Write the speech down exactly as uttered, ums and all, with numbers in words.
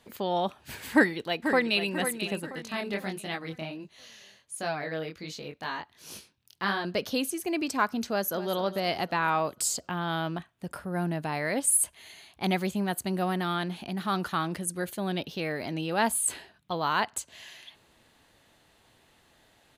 grateful for like coordinating like, this coordinating, because of the time difference and everything. So I really appreciate that. Um, but Casey's going to be talking to us a little bit about um, the coronavirus and everything that's been going on in Hong Kong, because we're feeling it here in the U S a lot.